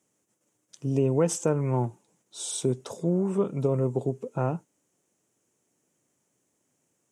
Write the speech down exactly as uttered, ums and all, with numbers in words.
Les ouest-allemands se trouvent dans le groupe A.